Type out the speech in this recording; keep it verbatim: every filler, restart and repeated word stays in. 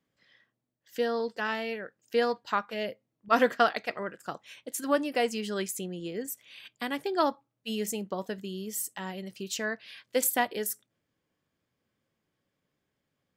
Field Guide or Field Pocket watercolor. I can't remember what it's called. It's the one you guys usually see me use. And I think I'll be using both of these uh, in the future. This set is